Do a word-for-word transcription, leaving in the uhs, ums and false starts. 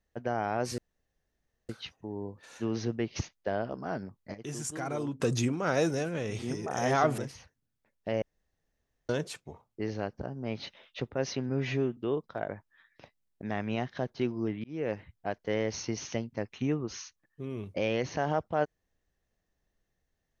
da Ásia, tipo, do Uzbequistão, mano, é Esses tudo caras louco. lutam demais, né, velho? É Demais, demais. avante, pô. Exatamente. Tipo assim, meu judô, cara, na minha categoria, até sessenta quilos, Hum. é essa rapaziada